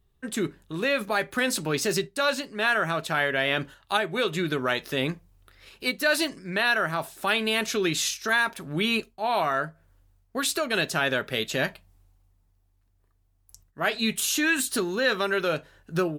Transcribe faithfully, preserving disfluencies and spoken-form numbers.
to live by principle. He says, it doesn't matter how tired I am, I will do the right thing. It doesn't matter how financially strapped we are, we're still going to tithe our paycheck. Right? You choose to live under the, the